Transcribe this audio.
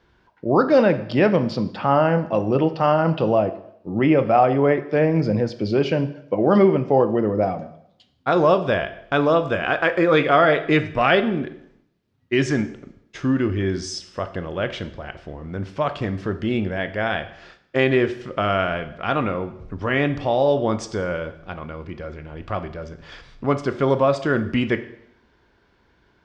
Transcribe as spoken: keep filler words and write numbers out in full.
We're going to give him some time, a little time to like reevaluate things in his position, but we're moving forward with or without him. I love that. I love that. I, I like, all right, if Biden isn't true to his fucking election platform, then fuck him for being that guy. And if, uh, I don't know, Rand Paul wants to, I don't know if he does or not, he probably doesn't, wants to filibuster and be the